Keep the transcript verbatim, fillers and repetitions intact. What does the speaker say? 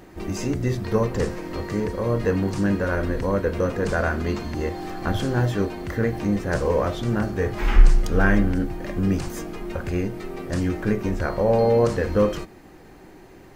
You see this dotted, okay, all the movement that I make, all the dotted that I made here, as soon as you click inside, or as soon as the line meets, okay, and you click inside, all the dots